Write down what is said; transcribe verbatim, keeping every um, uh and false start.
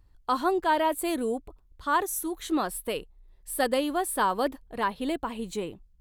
अहंकाराचे रूप फार सूक्ष्म असते, सदैव सावध राहिले पाहिजे.